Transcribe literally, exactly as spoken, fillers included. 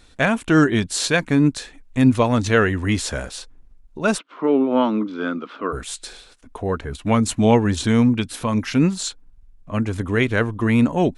After its second involuntary recess, less prolonged than the first, the court has once more resumed its functions under the great evergreen oak.